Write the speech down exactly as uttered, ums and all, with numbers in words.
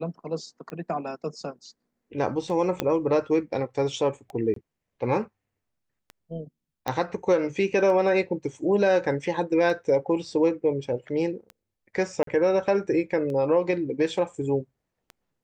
ولا انت خلاص استقريت على داتا ساينس؟ لا بص، هو انا في الاول بدات ويب، انا كنت عايز اشتغل في الكليه. تمام. مم. اخدت كان في كده، وانا ايه كنت في اولى، كان في حد بعت كورس ويب مش عارف مين، قصه كده. دخلت ايه، كان راجل بيشرح في زوم.